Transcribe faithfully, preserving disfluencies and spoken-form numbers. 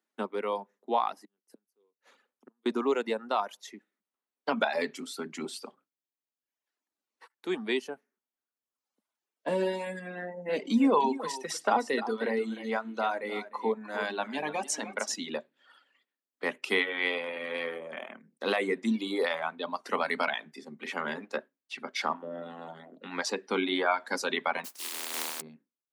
però quasi, nel senso, non vedo l'ora di andarci. Vabbè, è giusto, è giusto. Tu invece? Eh, io, io quest'estate dovrei, dovrei andare, andare con, con la mia ragazza in Brasile, perché lei è di lì e andiamo a trovare i parenti, semplicemente. Ci facciamo un mesetto lì a casa dei parenti